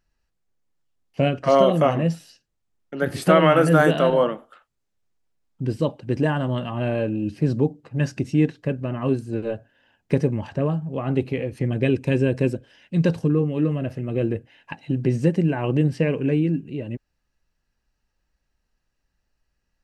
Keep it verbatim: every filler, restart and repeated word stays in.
اه، فبتشتغل مع فاهم. ناس انك تشتغل بتشتغل مع مع ناس ناس ده بقى. هيطورك. بالظبط، بتلاقي على على الفيسبوك ناس كتير كاتبه انا عاوز كاتب محتوى وعندك في مجال كذا كذا. انت ادخل لهم وقول لهم انا في المجال ده، بالذات اللي عارضين سعر قليل يعني.